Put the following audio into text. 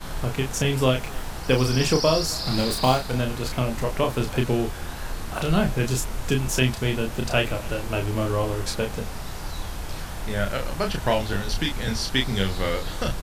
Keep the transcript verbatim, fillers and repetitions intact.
Like, it seems like there was initial buzz and there was hype, and then it just kind of dropped off as people, I don't know, there just didn't seem to be the, the take-up that maybe Motorola expected. Yeah, a, a bunch of problems there. And, speak, and speaking of... Uh,